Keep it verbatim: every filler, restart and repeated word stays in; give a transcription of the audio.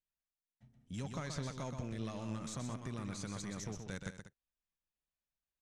Jokaisella kaupungilla on sama tilanne sen asian suhteen, että